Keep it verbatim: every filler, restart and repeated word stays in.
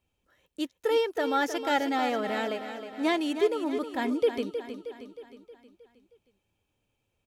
ഇത്രയും തമാശക്കാരനായ ഒരാളെ ഞാൻ ഇതിനു മുമ്പ് കണ്ടിട്ടില്ല.